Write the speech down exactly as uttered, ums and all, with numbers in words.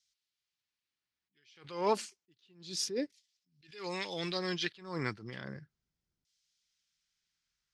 Shadow of ikincisi. Bir de onu, ondan öncekini oynadım yani.